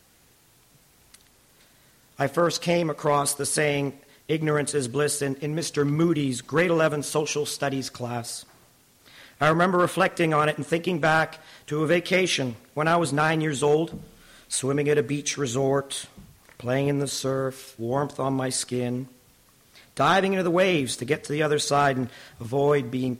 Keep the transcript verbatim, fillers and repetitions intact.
I first came across the saying, ignorance is bliss, in, in Mister Moody's grade eleven social studies class. I remember reflecting on it and thinking back to a vacation when I was nine years old, swimming at a beach resort, playing in the surf, warmth on my skin, diving into the waves to get to the other side and avoid being